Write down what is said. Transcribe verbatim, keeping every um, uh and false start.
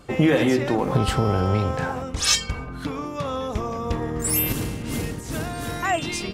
越来越多了，会出人命的。